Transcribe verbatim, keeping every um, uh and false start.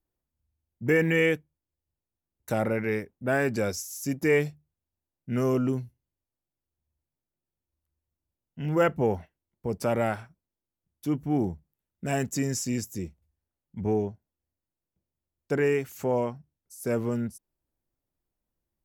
Benue karịrị Niger site n'olu. Mwepụ pụtara tupu nineteen sixty bụ three four seven